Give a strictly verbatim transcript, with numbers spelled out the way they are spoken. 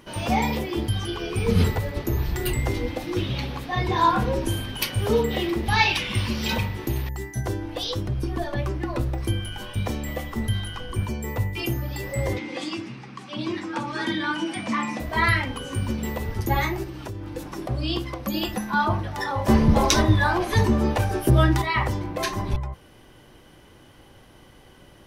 Breathe out our, our lungs contract.